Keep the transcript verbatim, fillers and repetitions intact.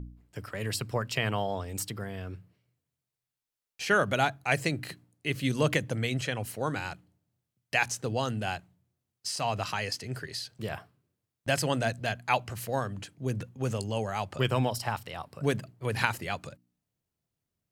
the creator support channel, Instagram. Sure, but I, I think if you look at the main channel format, that's the one that saw the highest increase. Yeah. That's the one that that outperformed with with a lower output. With almost half the output. With with half the output.